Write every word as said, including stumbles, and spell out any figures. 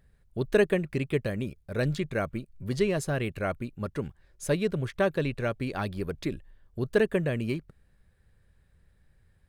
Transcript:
Uttarakhand cricket அணி Ranji trophy, Vijay Hazare trophy மற்றும் Syed Mushtaq Ali trophy ஆகியவற்றில் உத்தரகண்ட் அணியைப் பிரதிநிதித்துவப்படுத்துகிறது.